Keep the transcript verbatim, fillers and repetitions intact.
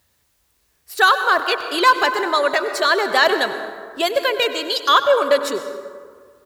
Stock market ఇలా పతనమవటం చాలా దారుణం. ఎందుకంటే దీన్ని ఆపి ఉండొచ్చు.